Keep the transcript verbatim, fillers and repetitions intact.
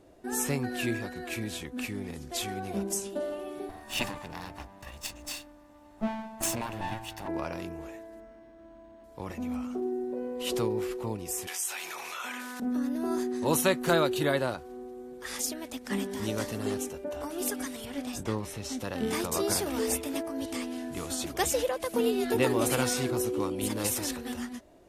せんきゅうひゃくきゅうじゅうきゅうねんじゅうにがつ、ひどく長かった一日。詰まる雪と笑い声。俺には人を不幸にする才能がある。あのおせっかいは嫌いだ。初めて枯れた苦手なやつだった。大晦日の夜でした。どう接したらいいかわからない。第一印象は捨て猫みたい。両親昔拾った子に似てたんです。でも新しい家族はみんな優しかった。